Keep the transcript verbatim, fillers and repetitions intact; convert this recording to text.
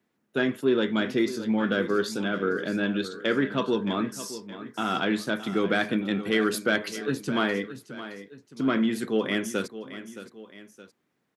thankfully, like my taste is more diverse than ever. And then just every couple of months, uh, I just have to go back and, and pay respect to my to my musical ancestors.